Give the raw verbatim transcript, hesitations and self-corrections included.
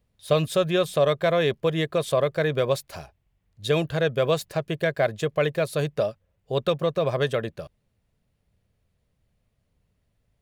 ସଂସଦୀୟ ସରକାର ଏପରି ଏକ ସରକାରୀ ବ୍ୟବସ୍ଥା, ଯେଉଁଠାରେ ବ୍ୟବସ୍ଥାପିକା କାର୍ଯ୍ୟପାଳିକା ସହିତ ଓତପ୍ରୋତ ଭାବେ ଜଡ଼ିତ ।